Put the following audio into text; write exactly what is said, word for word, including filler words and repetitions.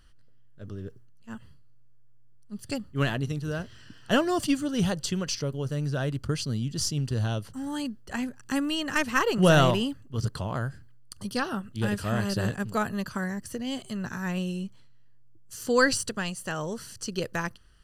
I believe it. Yeah. That's good. You want to add anything to that? I don't know if you've really had too much struggle with anxiety personally. You just seem to have. Well, I, I, I mean, I've had anxiety. Well, with a car. Yeah. You got I've a car had accident. A, I've gotten a car accident, and I forced myself to get back